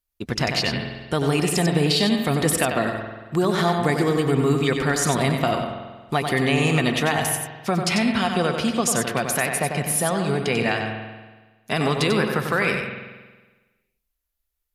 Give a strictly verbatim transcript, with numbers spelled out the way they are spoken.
Protection, the latest innovation from Discover, will help regularly remove your personal info, like your name and address, from ten popular people search websites that could sell your data. And we'll do it for free.